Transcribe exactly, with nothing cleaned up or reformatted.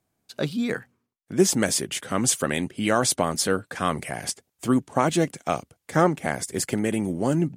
a year. This message comes from N P R sponsor Comcast. Through Project Up, Comcast is committing one